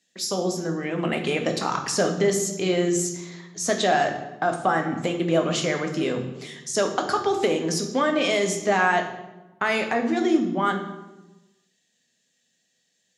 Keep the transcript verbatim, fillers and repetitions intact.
souls in the room when I gave the talk. So this is such a, a fun thing to be able to share with you. So a couple things. One is that I, I really want